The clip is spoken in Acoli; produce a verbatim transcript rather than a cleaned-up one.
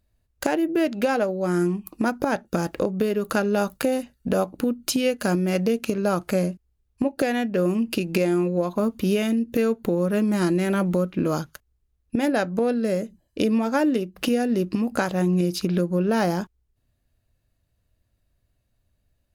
kadi bed gala wang mapatpat obedo ka lokke dok pud tye ka medde ki lokke, mukene dong ki gengo woko pien pe opore me anena bot lwak. Me labole, i mwaka alip ki alip mukata ngec i lobo Ulaya,